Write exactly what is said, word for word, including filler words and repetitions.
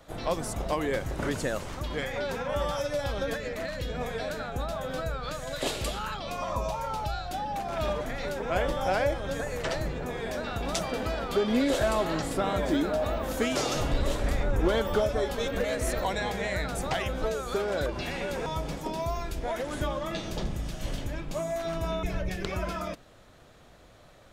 Oh, this, oh yeah. Retail. Yeah. Hey, hey. The new album, Santi, feet. We've got a big mess on our hands. April third. Here we go, right?